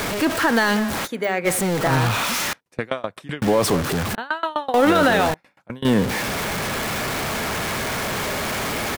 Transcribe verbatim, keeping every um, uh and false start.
끝판왕 기대하겠습니다. 아, 제가 기를 모아서 올게요. 아, 얼마나요? 네네. 아니